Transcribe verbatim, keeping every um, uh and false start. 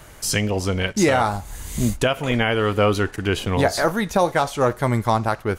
singles in it. So yeah. Definitely neither of those are traditionals. Yeah, every Telecaster I've come in contact with